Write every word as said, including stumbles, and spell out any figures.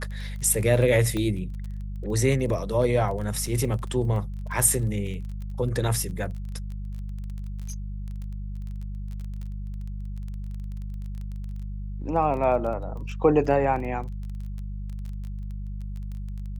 السجاير رجعت في ايدي، وذهني بقى ضايع ونفسيتي مكتومة، وحاسس اني كنت نفسي بجد. لا لا لا لا، مش كل ده يعني يعني